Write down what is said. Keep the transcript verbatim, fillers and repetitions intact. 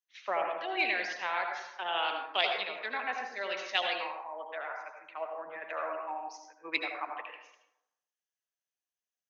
from a billionaire's tax, um, but you know they're not necessarily selling all of their assets in California, their own homes, moving their companies.